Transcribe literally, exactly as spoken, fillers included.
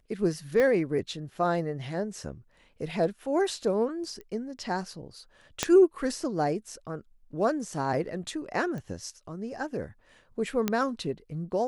It was very rich and fine and handsome. It had four stones in the tassels, two chrysolites on one side and two amethysts on the other, which were mounted in gold.